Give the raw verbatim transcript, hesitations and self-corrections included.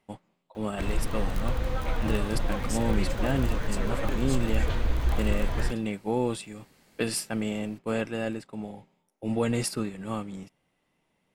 como darles todo, ¿no? Entre esos están como mis planes, el tener una familia, tener pues el negocio, pues también poderle darles como un buen estudio, ¿no? A mis,